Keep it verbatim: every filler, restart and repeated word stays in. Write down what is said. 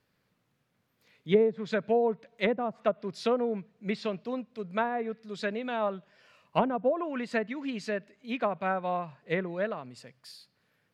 Jeesuse poolt edastatud sõnum, mis on tuntud mäejutluse nime all, annab olulised juhised igapäevaelu elamiseks.